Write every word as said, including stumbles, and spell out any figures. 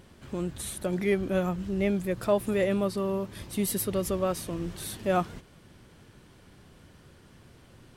Und dann geben, äh, nehmen wir, kaufen wir immer so Süßes oder sowas und ja.